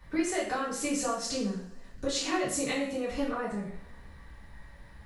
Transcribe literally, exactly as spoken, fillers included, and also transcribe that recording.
Brisa had gone to see Celestina, but she hadn't seen anything of him either.